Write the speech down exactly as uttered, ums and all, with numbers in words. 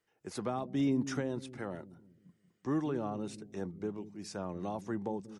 It's about being transparent, brutally honest, and biblically sound, and offering both